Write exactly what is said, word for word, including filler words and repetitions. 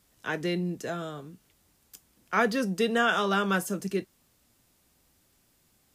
I didn't, um, I just did not allow myself to get